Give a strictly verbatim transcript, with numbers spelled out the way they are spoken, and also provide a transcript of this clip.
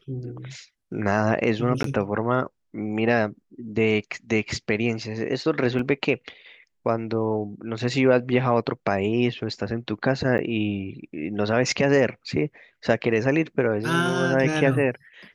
Nada, es una plataforma, mira, de, ex- de experiencias. Esto resuelve que cuando, no sé si vas viaja a otro país o estás en tu casa y, y no sabes qué hacer, ¿sí? O sea, quieres salir, pero a veces uno no Ah, sabe qué claro. hacer.